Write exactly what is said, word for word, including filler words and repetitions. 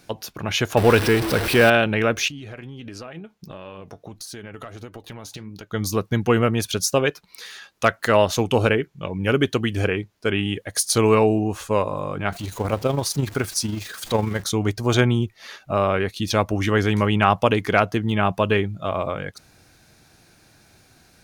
pro naše favority, tak je nejlepší herní design. Pokud si nedokážete pod tímhle s tím takovým vzletným pojmem nic představit, tak jsou to hry. Měly by to být hry, které excelujou v nějakých jako hratelnostních prvcích, v tom, jak jsou vytvořený, jaký třeba používají zajímavý nápady, kreativní nápady, jak